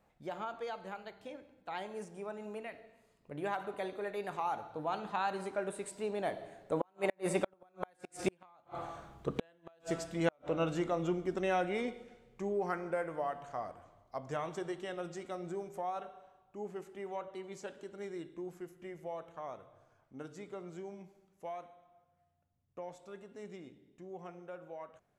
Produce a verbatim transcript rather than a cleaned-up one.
यहाँ पे आप ध्यान रखें time is given in minute but you have to calculate in हार, तो वन हार is equal to sixty minute, तो one minute is equal to one by sixty हार, तो टेन बाय सिक्सटी हार, तो एनर्जी कंज्यूम कितनी आ गई टू हंड्रेड वाट हार। अब ध्यान से देखिए energy consume for to fifty watt TV set कितनी थी टू फिफ्टी वाट हार, एनर्जी कंज्यूम फॉर टोस्टर कितनी थी टू हंड्रेड वाट,